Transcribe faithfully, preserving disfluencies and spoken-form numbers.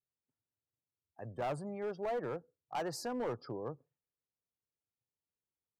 A dozen years later, I had a similar tour,